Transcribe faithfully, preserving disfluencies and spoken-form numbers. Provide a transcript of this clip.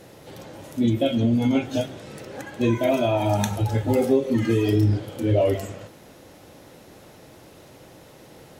militar, no una marcha dedicada a, al recuerdo del, de la O I C.